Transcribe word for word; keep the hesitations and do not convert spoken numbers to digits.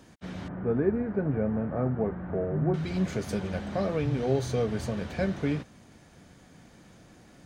The ladies and gentlemen I work for would be interested in acquiring your service on a temporary